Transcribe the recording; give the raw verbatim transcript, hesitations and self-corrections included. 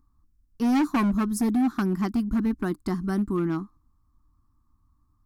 এয়া সম্ভৱ যদিও সাংঘাতিকভাৱে প্ৰত্যাহ্বানপূৰ্ণ।